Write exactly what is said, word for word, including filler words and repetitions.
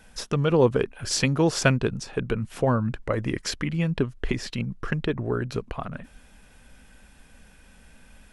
To the middle of it, a single sentence had been formed by the expedient of pasting printed words upon it.